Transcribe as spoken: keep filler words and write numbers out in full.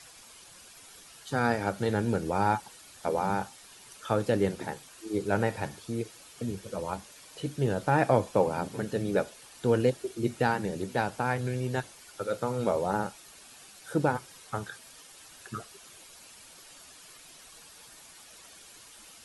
ใช่ครับในนั้นเหมือนว่าแต่ว่าเขาจะเรียนแผนที่แล้วในแผนที่ก็มีแบบว่าทิศเหนือใต้ออกตกอะครับมันจะมีแบบตัวเลขลิบดาเหนือลิบดาใต้นู่นนี่นั่นแล้วก็ต้องแบบว่าคือบางบาง